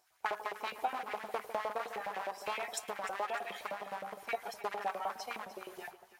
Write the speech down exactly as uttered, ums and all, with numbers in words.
Participa en veinte fondos de Andalucía, Extremadura, Región de Murcia, Castilla-La Mancha y Melilla.